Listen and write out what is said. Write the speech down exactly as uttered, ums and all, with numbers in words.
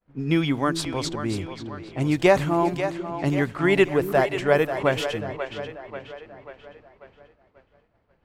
knew you weren't supposed to be. And you get home, and you're greeted with that dreaded question.